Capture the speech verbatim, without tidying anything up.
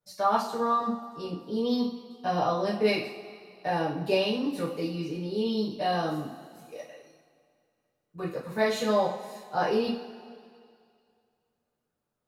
testosterone in any uh, Olympic um, games, or if they use in any um, with a professional uh, any